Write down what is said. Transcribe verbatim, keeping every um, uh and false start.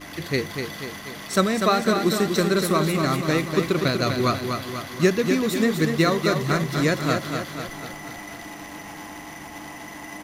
थे। समय पाकर उसे चंद्रस्वामी नाम का एक पुत्र पैदा हुआ। यद्यपि उसने विद्याओं का ध्यान किया था,